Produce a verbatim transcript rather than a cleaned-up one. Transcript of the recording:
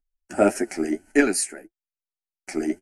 perfectly illustrate